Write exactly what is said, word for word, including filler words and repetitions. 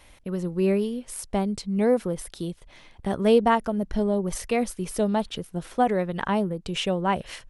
It was a weary, spent, nerveless Keith that lay back on the pillow with scarcely so much as the flutter of an eyelid to show life.